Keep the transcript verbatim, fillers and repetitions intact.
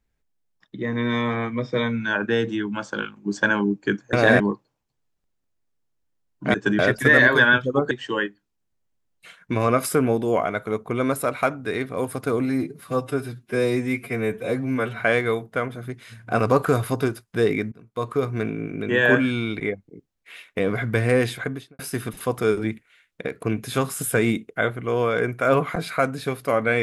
يعني أنا مثلا إعدادي ومثلا وثانوي وكده يعني آه برضه الحتة دي مش آه، تصدق ابتدائي قوي، ممكن يعني أنا أكون في شبه. مخك شوية. ما هو نفس الموضوع. انا كل كل ما اسال حد ايه في اول فتره يقول لي فتره ابتدائي دي كانت اجمل حاجه وبتاع مش عارف ايه. انا بكره فتره ابتدائي جدا، بكره من من ياه. كل يعني. يعني ما بحبهاش، ما بحبش نفسي في الفتره دي. كنت شخص سيء، عارف اللي هو انت اوحش حد شفته عليا.